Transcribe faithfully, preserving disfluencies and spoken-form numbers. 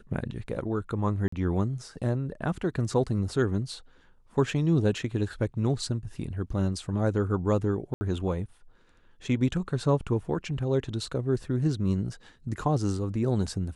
magic at work among her dear ones, and after consulting the servants, for she knew that she could expect no sympathy in her plans from either her brother or his wife, she betook herself to a fortune-teller to discover through his means the causes of the illness in the